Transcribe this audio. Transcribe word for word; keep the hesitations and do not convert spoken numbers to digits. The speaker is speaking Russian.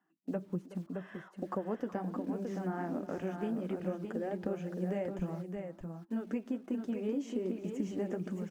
Допустим, допустим, у кого-то там, у кого-то, не знаю, рождение ребенка, да, тоже не до этого, не до этого. Ну, какие-то такие вещи, и ты всегда там думаешь,